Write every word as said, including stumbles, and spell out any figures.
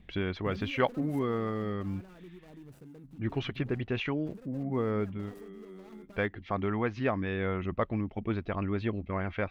C'est ouais, c'est sûr, ou euh, du constructif d'habitation, ou euh, de, enfin, de loisirs, mais euh, je veux pas qu'on nous propose des terrains de loisirs où on peut rien faire.